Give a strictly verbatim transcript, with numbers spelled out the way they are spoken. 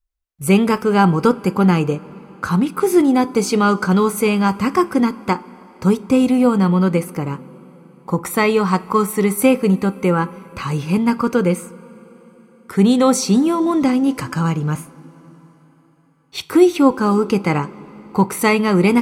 全額が戻ってこないで紙くずになってしまう可能性が高くなったと言っているようなものですから、国債を発行する政府にとっては大変なことです。国の信用問題に関わります。低い評価を受けたら国債が売れな